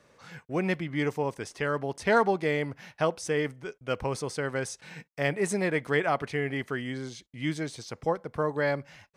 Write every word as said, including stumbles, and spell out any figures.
Wouldn't it be beautiful if this terrible, terrible game helped save the, the Postal Service? And isn't it a great opportunity for users users to support the program